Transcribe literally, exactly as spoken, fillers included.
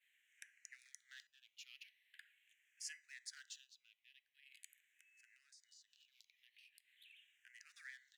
Your magnetic charger simply attaches magnetically for nice and secure connection. And the other end